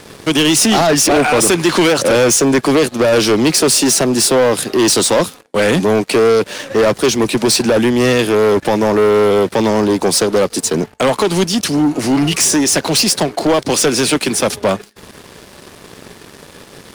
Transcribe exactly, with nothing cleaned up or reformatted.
Je veux dire ici, ah, ici bah, oh, scène découverte. Euh, scène découverte, bah, je mixe aussi samedi soir et ce soir. Ouais. Donc, euh, et après, je m'occupe aussi de la lumière euh, pendant, le, pendant les concerts de la petite scène. Alors, quand vous dites vous, vous mixez, ça consiste en quoi pour celles et ceux qui ne savent pas?